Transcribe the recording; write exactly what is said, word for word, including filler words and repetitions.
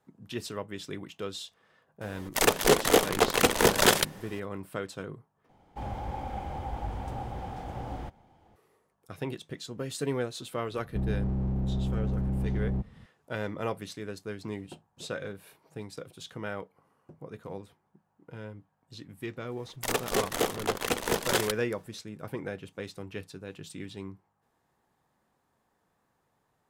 jitter, obviously, which does um, uh, video and photo. I think it's pixel based anyway. That's as far as I could, uh, that's as far as I could figure it. Um, and obviously, there's those new set of things that have just come out. What are they called? Um, is it Vibo or something like that? Oh, I can't remember. But anyway, they obviously, I think they're just based on jitter. They're just using